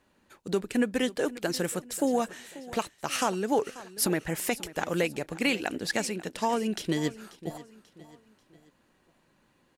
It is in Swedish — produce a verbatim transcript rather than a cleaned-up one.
Och då kan du bryta upp den så du får två platta halvor som är perfekta att lägga på grillen. Du ska alltså inte ta din kniv och